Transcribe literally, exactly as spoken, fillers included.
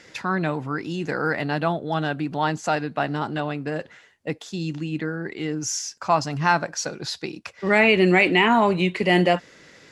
turnover either. And I don't want to be blindsided by not knowing that a key leader is causing havoc, so to speak. Right. And right now you could end up